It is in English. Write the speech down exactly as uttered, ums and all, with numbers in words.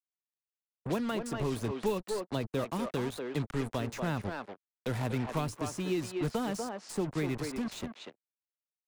One might suppose that books, like their authors, improve by travel. Their having crossed the sea is, with us, so great a distinction.